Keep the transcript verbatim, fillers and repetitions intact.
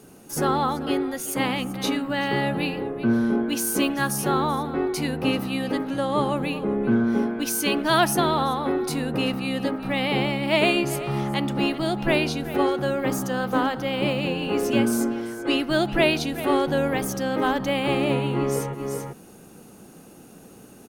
Song in the sanctuary, we sing our song to give you the glory. We sing our song to give you the praise, and we will praise you for the rest of our days. Yes, we will praise you for the rest of our days.